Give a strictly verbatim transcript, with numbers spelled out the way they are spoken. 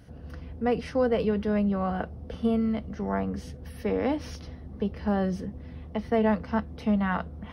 Make sure that you're doing your pen drawings first, because if they don't turn out